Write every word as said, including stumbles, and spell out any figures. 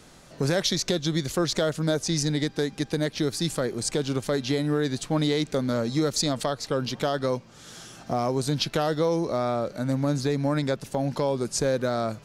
Was actually scheduled to be the first guy from that season to get the get the next U F C fight. Was scheduled to fight January the twenty-eighth on the U F C on Fox card in Chicago. Uh, was in Chicago, uh, and then Wednesday morning got the phone call that said uh,